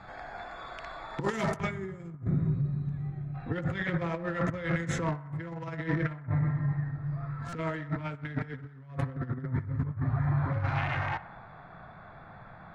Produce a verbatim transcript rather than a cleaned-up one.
We're gonna play, uh, we're thinking about, we're gonna play a new song. If you don't like it, you know, sorry, you can buy the new David Lee Roth record.